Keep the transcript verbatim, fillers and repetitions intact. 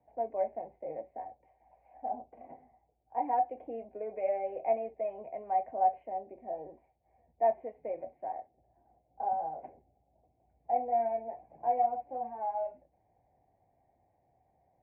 It's my boyfriend's favorite scent. So I have to keep blueberry, anything in my collection because that's his favorite scent. Um, and then I also have